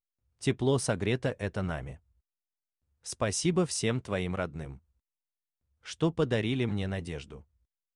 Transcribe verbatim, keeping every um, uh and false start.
Тепло согрето это нами. Спасибо всем твоим родным, что подарили мне надежду.